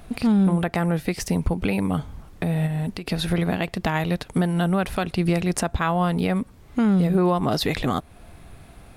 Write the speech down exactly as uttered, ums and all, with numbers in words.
Mm. Nogen, der gerne vil fikse dine problemer. Øh, det kan jo selvfølgelig være rigtig dejligt. Men når nu at folk de virkelig tager poweren hjem, mm. jeg øver mig også virkelig meget